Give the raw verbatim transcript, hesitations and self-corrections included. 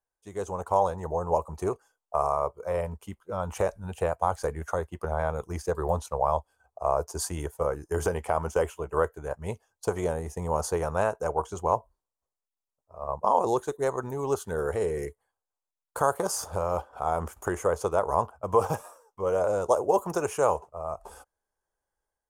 If you guys want to call in, you're more than welcome to. Uh, and keep on chatting in the chat box. I do try to keep an eye on it at least every once in a while uh, to see if uh, there's any comments actually directed at me. So if you got anything you want to say on that, that works as well. Um, oh, it looks like we have a new listener. Hey, Carcass. Uh, I'm pretty sure I said that wrong, but but uh, welcome to the show. Uh,